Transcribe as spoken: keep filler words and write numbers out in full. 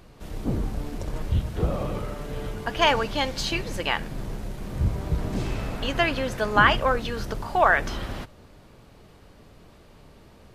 Okay, we can choose again. Either use the light or use the cord.